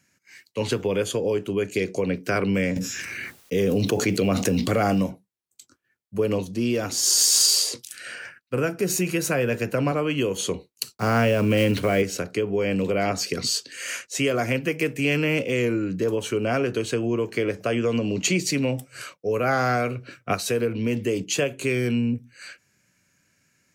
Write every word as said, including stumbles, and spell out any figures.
Entonces, por eso hoy tuve que conectarme eh, un poquito más temprano. Buenos días. ¿Verdad que sí, que Zaira, que está maravilloso? Ay, amén, Raiza, qué bueno, gracias. Sí, a la gente que tiene el devocional, estoy seguro que le está ayudando muchísimo. Orar, hacer el midday check-in,